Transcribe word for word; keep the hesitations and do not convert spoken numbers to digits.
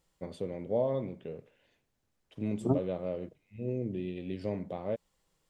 un seul endroit. Donc, euh, tout le monde se Ouais. bagarrait avec tout le monde, les, les jambes pareil.